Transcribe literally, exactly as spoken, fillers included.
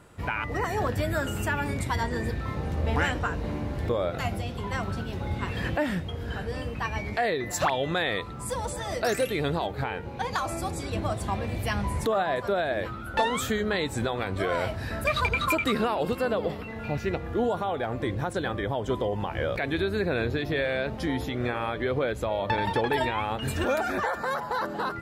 打。我想，因为我今天真的下半身穿搭真的是没办法，对，戴这一顶，但我先给你们看。哎，反正大概就是。哎，潮妹，是不是？哎，这顶很好看。而且老实说，其实也会有潮妹是这样子。对对，东区妹子那种感觉。这很好。这顶很好，我说真的，我。 好新哦！如果它有两顶，它这两顶的话，我就都买了。感觉就是可能是一些巨星啊，约会的时候，可能九令啊。